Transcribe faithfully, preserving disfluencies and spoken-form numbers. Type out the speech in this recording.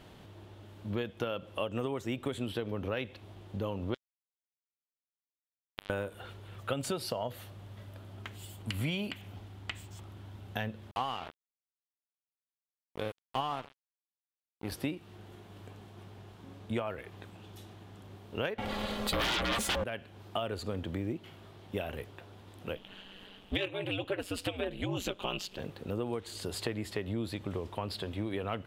with, uh, or in other words, the equation which I'm going to write down with uh, consists of V and R, where R is the yaw rate, right? That R is going to be the yaw rate, right? We are going to look at a system where U is a constant. In other words, it's a steady state U is equal to a constant U. You're not